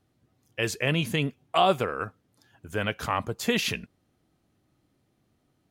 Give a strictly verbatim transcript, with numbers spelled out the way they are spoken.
as anything other than a competition.